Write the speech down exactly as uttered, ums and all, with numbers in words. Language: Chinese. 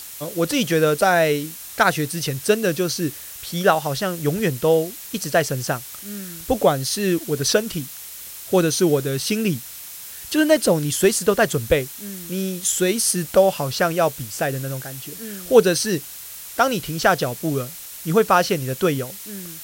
呃，我自己觉得在大学之前，真的就是疲劳好像永远都一直在身上。嗯，不管是我的身体，或者是我的心理，就是那种你随时都在准备，嗯，你随时都好像要比赛的那种感觉。嗯，或者是当你停下脚步了，你会发现你的队友，嗯，